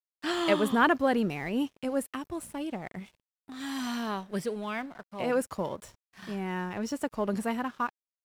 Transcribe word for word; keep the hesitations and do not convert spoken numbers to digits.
It was not a Bloody Mary. It was apple cider. Oh, was it warm or cold? It was cold. Yeah, it was just a cold one because I had a hot